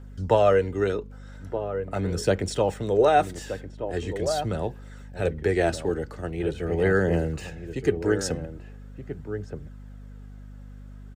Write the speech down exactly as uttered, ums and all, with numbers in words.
Bar and Grill. Bar and I'm in the second stall from the left, stall as you can left. smell. Had a big-ass order of carnitas earlier, and if you could bring some... If you could bring some...